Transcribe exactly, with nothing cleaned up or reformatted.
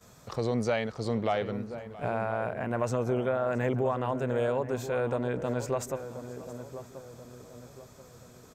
Gezond zijn, gezond blijven. Uh, en er was natuurlijk een heleboel aan de hand in de wereld, dus uh, dan, dan is het lastig.